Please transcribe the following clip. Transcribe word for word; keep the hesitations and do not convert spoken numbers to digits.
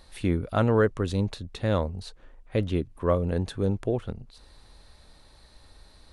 Few unrepresented towns had yet grown into importance.